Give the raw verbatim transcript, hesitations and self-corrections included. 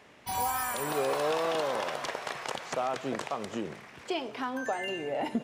哇！哎呦，杀菌抗菌，健康管理员。